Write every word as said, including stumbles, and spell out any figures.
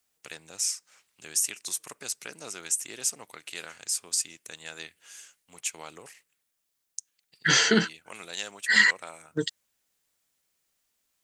prendas de vestir, tus propias prendas de vestir, eso no cualquiera, eso sí te añade mucho valor. Y bueno, le añade mucho valor a,